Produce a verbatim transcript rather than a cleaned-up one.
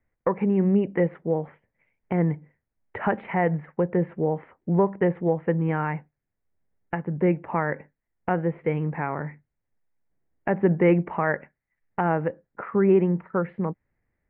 Or can you meet this wolf and touch heads with this wolf, look this wolf in the eye? That's a big part of the staying power. That's a big part of creating personal